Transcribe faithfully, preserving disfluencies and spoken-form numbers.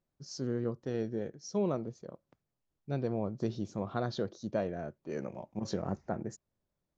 する予定で、そうなんですよ。なんでもうぜひその話を聞きたいなっていうのももちろんあったんです。